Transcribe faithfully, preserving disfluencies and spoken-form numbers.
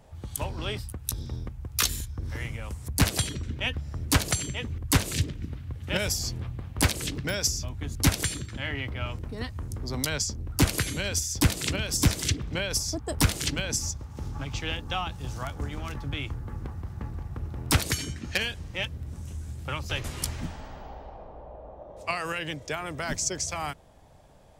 Oh, release. There you go. Hit. Hit. Hit. Miss. Miss. Focus. There you go. Get it? It was a miss. Miss. Miss. Miss. What the? Miss. Make sure that dot is right where you want it to be. Hit. Hit. But don't say. All right, Reagan. Down and back six times.